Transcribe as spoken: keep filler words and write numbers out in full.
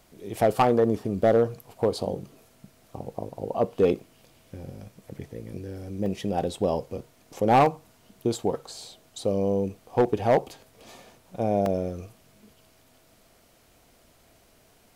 if I find anything better, of course I'll I'll, I'll, I'll update uh, everything and uh, mention that as well. But for now, this works. So hope it helped. Uh,